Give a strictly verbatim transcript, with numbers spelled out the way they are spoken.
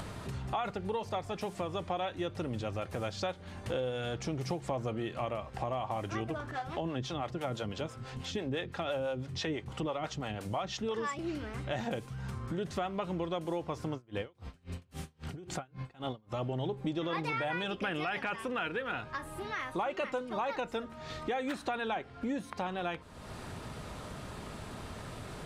Artık Brawl Stars'a çok fazla para yatırmayacağız arkadaşlar. Ee, çünkü çok fazla bir ara para harcıyorduk. Onun için artık harcamayacağız. Şimdi şey kutuları açmaya başlıyoruz. Evet. Lütfen bakın burada Brawl Pass'ımız bile yok. Lütfen kanalımıza abone olup videolarımızı hadi beğenmeyi unutmayın. Like atsınlar değil mi? Atsınlar. atsınlar. Like atın, çok like atın. Ya yüz tane like, yüz tane like.